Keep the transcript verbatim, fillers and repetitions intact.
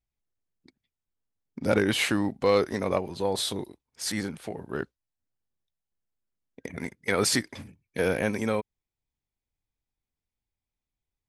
That is true, but you know that was also season four, Rick. And you know, see, yeah, and you know,